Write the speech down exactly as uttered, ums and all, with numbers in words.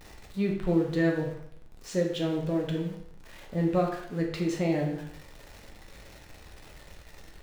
"You poor devil," said John Thornton, and Buck licked his hand.